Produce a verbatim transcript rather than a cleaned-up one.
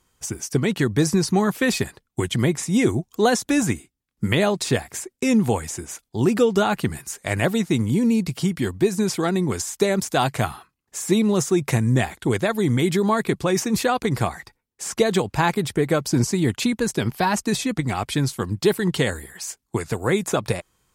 to make your business more efficient, which makes you less busy. Mail checks, invoices, legal documents, and everything you need to keep your business running with Stamps dot com. Seamlessly connect with every major marketplace and shopping cart. Schedule package pickups and see your cheapest and fastest shipping options from different carriers with rates up to